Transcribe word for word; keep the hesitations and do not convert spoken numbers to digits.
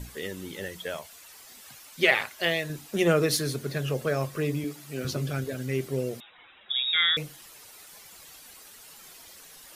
in the N H L. Yeah, and, you know, this is a potential playoff preview, you know, sometime down in April.